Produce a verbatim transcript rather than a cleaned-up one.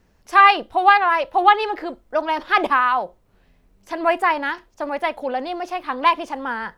ใช่เพราะว่าอะไรเพราะว่านี่มันคือโรงแรมห้าดาวฉันไว้ใจนะฉันไว้ใจคุณแล้วนี่ไม่ใช่ครั้งแรกที่ฉันมา